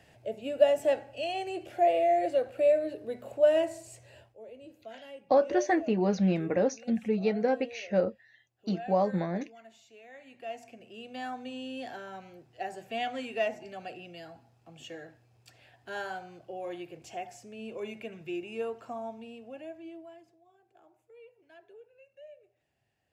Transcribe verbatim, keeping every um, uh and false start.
If you guys have any prayers or prayer requests or any fun ideas, otros antiguos miembros, incluyendo a Big Show y Waldman, you want to share, you guys can email me. Um, as a family, you guys, you know my email, I'm sure. Um, or you can text me, or you can video call me, whatever you guys want. I'm free. I'm not doing anything.